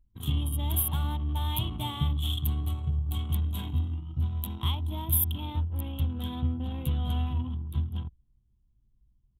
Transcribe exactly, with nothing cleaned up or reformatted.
Jesus on my dash. I just can't remember your